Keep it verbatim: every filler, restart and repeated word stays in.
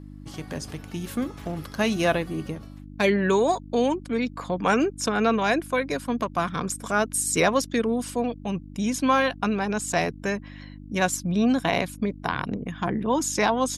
Perspektiven und Karrierewege. Hallo und willkommen zu einer neuen Folge von Papa Hamsterrad, Servus Berufung und diesmal an meiner Seite Jasmin Reif mit Dani. Hallo, servus